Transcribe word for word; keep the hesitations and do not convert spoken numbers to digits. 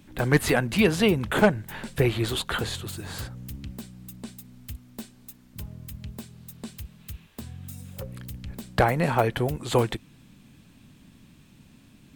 damit sie an dir sehen können, wer Jesus Christus ist. Deine Haltung sollte